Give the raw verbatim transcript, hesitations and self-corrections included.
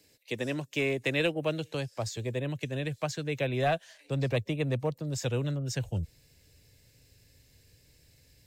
que tenemos que tener ocupando estos espacios, que tenemos que tener espacios de calidad donde practiquen deporte, donde se reúnan, donde se junten.